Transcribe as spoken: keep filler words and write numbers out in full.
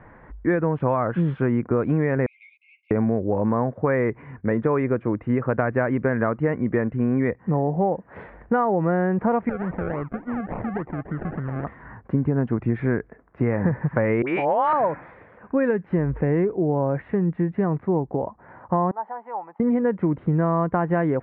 悦动首尔是一个音乐类节目、嗯、我们会每周一个主题，和大家一边聊天一边听音乐。哦吼，那我们 Top of Fusion 第一期的主题是什么呢？今天的主题是减肥。哦，为了减肥我甚至这样做过。哦，那相信我们今天的主题呢，大家也